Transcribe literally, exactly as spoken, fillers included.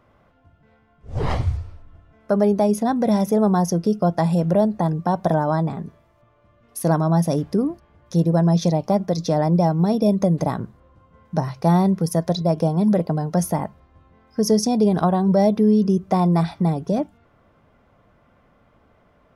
Pemerintah Islam berhasil memasuki kota Hebron tanpa perlawanan. Selama masa itu, kehidupan masyarakat berjalan damai dan tentram. Bahkan pusat perdagangan berkembang pesat, khususnya dengan orang Badui di Tanah Negev